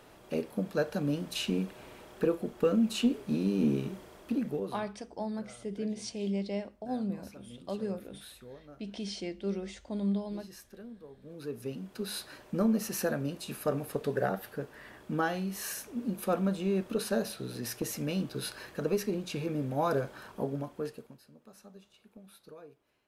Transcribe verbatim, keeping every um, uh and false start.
é completamente preocupante e perigoso. Artık olmak istediğimiz şeylere olmuyoruz, alıyoruz. Bir kişi, duruş, konumda olmak. Registrando alguns eventos, não necessariamente de forma fotográfica, mas em forma de processos, esquecimentos. Cada vez que a gente rememora alguma coisa que aconteceu no passado, a gente reconstrói